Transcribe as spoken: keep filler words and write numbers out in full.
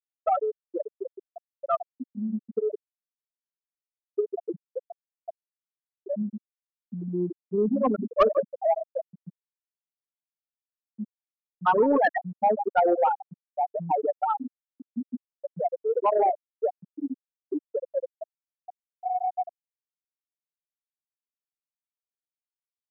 Mä luulen, että kaikki tajuaa, että se halutaan. Se on valeisia.